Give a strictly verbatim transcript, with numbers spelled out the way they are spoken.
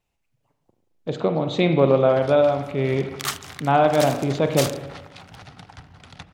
Es como un símbolo, la verdad, aunque nada garantiza que al